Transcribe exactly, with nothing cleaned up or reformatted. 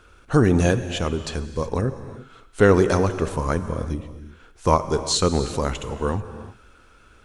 "Hurry, Ned," shouted Ted Butler, fairly electrified by the thought that suddenly flashed over him.